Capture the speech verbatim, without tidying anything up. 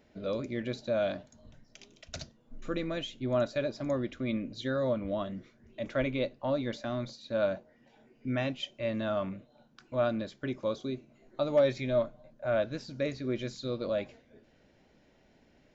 though. You're just uh, pretty much, you want to set it somewhere between zero and one, and try to get all your sounds to match and um, loudness pretty closely. Otherwise, you know, uh, this is basically just so that like